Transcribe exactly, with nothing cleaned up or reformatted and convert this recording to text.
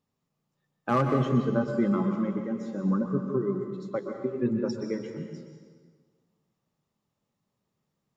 Allegations of espionage made against him were never proved despite repeated investigations.